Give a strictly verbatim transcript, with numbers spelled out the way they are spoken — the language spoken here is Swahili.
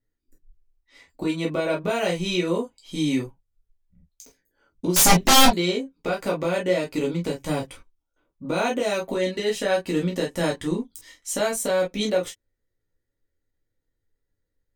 kwenye barabara hiyo hiyo. Usipande mpaka baada ya kilomita tatu. Baada ya kuendesha kilomita tatu, sasa pinda